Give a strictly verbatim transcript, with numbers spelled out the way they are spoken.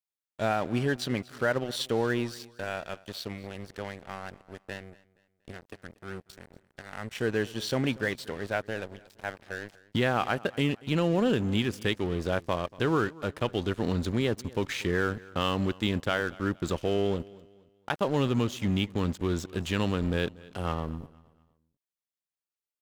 Uh, we heard some incredible stories uh, of just some wins going on within, you know, different groups, and uh, I'm sure there's just so many great stories out there that we just haven't heard. Yeah, I th- you know, one of the neatest takeaways I thought, there were a couple different ones, and we had some folks share um, with the entire group as a whole, and I thought one of the most unique ones was a gentleman that um,